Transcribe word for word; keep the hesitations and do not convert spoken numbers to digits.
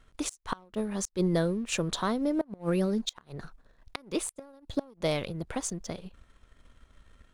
This powder has been known from time immemorial in China, and is still employed there in the present day.